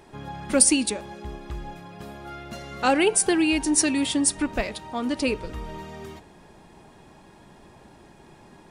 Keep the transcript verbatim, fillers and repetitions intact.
Procedure. Arrange the reagent solutions prepared on the table.